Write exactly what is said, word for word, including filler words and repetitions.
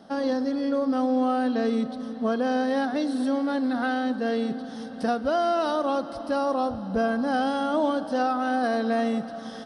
لا يذل من واليت ولا يعز من عاديت تباركت ربنا وتعاليت.